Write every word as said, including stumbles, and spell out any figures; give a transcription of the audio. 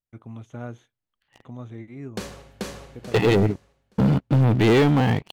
¿Cómo estás? ¿Cómo has seguido? ¿Qué tal todo? Eh, Bien, ma,